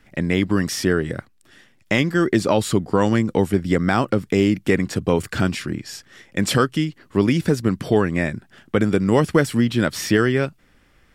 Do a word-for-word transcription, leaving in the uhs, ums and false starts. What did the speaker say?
and neighboring Syria. Anger is also growing over the amount of aid getting to both countries. In Turkey, relief has been pouring in, but in the northwest region of Syria,